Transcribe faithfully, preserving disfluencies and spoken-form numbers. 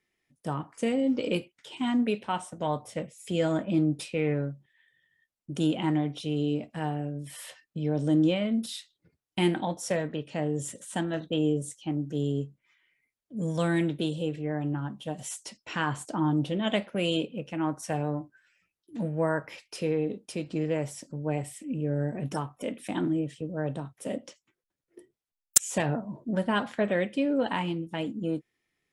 adopted, it can be possible to feel into the energy of your lineage. And also because some of these can be learned behavior and not just passed on genetically, it can also work to, to do this with your adopted family if you were adopted. So without further ado, I invite you